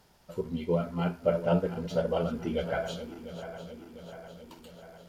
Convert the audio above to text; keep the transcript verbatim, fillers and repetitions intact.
Formigó armat per tal de conservar l'antiga capsa.